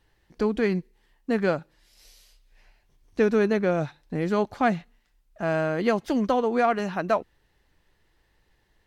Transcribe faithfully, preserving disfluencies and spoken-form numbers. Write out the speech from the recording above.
都对那个，都对那个等于说快，呃，要中刀的乌鸦人喊道：“